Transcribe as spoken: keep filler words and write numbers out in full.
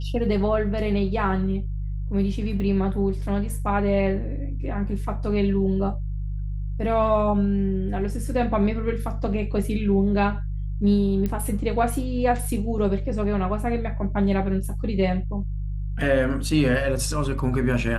crescere ed evolvere negli anni. Come dicevi prima tu, il Trono di Spade, eh, anche il fatto che è lunga. Però mh, allo stesso tempo a me proprio il fatto che è così lunga mi, mi fa sentire quasi al sicuro perché so che è una cosa che mi accompagnerà per un sacco di tempo. Eh, sì, è la stessa cosa che comunque piace